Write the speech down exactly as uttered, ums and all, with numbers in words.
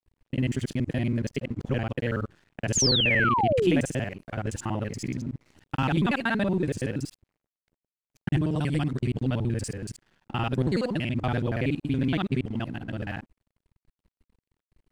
an interesting thing that's getting put out there as sort of a, a P S A uh, this holiday season. Uh, you might not know who this is, and a lot of younger people know who this is. Uh, the real name, by the way, even the young people might not know that.